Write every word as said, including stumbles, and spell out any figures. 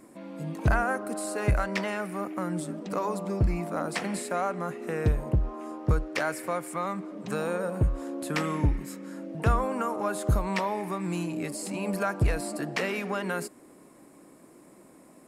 And I could say I never unzipped those blue Levi's inside my head, but that's far from the truth. Don't know what's come over me. It seems like yesterday when I